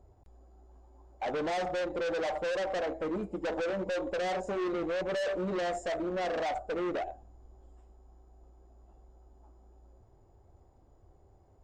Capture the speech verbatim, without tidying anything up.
Además, dentro de la flora característica puede encontrarse el enebro y la sabina rastrera.